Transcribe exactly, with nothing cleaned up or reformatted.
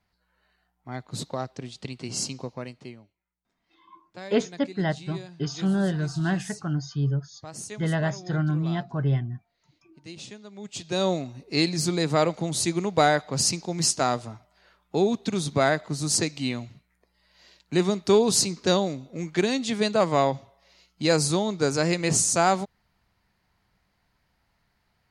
Marcos cuatro, de treinta y cinco a cuarenta y uno. Este plato es uno de los más reconocidos de la gastronomía coreana. E deixando a multidão, eles o levaram consigo no barco, assim como estava. Outros barcos o seguiam. Levantou-se então um grande vendaval, e as ondas arremessavam